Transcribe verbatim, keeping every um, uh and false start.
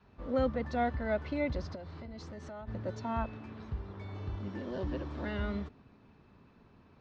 A little bit darker up here just to finish this off at the top. Maybe a little bit of brown.